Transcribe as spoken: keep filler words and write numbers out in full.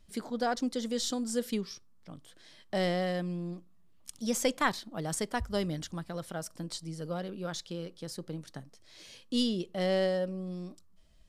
Dificuldades muitas vezes são desafios. Pronto. Um, e aceitar, olha, aceitar que dói menos, como aquela frase que tanto se diz agora, eu acho que é, que é super importante. E um,